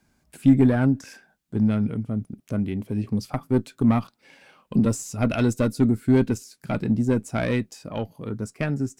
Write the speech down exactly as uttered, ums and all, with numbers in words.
viel gelernt, bin dann irgendwann dann den Versicherungsfachwirt gemacht. Und das hat alles dazu geführt, dass gerade in dieser Zeit auch das Kernsystem